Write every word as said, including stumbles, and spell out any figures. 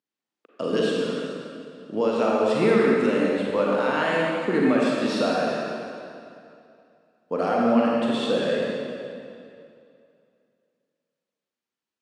a listener, was I was hearing things, but I pretty much decided what I wanted to say